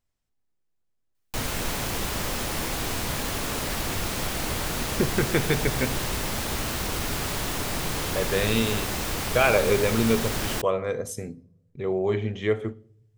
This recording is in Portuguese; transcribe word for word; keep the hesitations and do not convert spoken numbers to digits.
É bem. Cara, eu lembro do meu tempo de escola, né? Assim, eu hoje em dia eu fico